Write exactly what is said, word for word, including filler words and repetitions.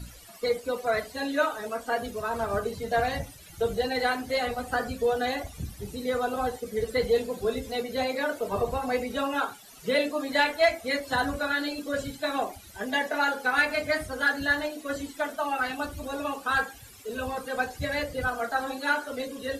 Stage के ऊपर action लियो। अहमद सादी पुराना रॉडी शीटर है, सब जने जानते हैं अहमद सादी कौन है, इसीलिए बोलो इसको फिर से जेल को पुलिस ने भिजाएगा तो भरोसा मैं भिजाऊंगा। जेल को भिजा के केस चालू कराने की कोशिश करो, अंडर ट्रायल करा के केस सजा दिलाने की कोशिश करता हूँ। और अहमद को बोल रहा हूँ खास इन लोगों से बच के रहे, तेरा मर्डर होगा तो मैं तुझे